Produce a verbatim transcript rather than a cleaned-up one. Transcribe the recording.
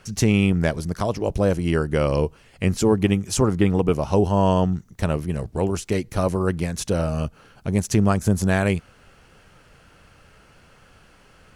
the team that was in the College Football Playoff a year ago, and so we're getting sort of getting a little bit of a ho-hum kind of, you know, roller skate cover against uh, against a team like Cincinnati.